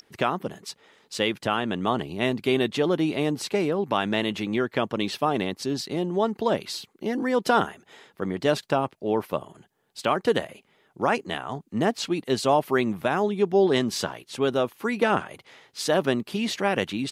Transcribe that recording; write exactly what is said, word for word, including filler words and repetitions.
confidence. Save time and money and gain agility and scale by managing your company's finances in one place, in real time, from your desktop or phone. Start today. Right now, NetSuite is offering valuable insights with a free guide, seven key strategies